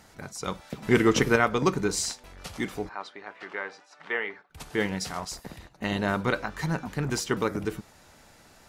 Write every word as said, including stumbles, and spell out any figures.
that. So we gotta go check that out. But look at this beautiful house we have here, guys. It's a very, very nice house. And uh, but I'm kind of, I'm kind of disturbed by like the different